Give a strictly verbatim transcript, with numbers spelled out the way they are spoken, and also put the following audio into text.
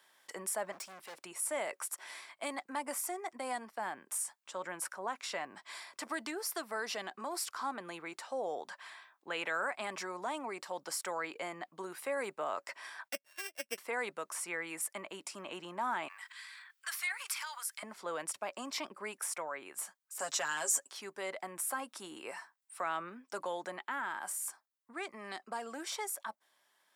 In seventeen fifty-six, in Magazine des Enfants, Children's Collection, to produce the version most commonly retold. Later, Andrew Lang retold the story in Blue Fairy Book, a fairy book series in eighteen eighty-nine. The fairy tale was influenced by ancient Greek stories, such as Cupid and Psyche, from The Golden Ass, written by Lucius